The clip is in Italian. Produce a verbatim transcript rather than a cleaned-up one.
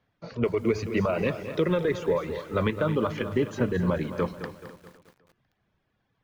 Dopo due settimane torna dai suoi, lamentando la freddezza del marito.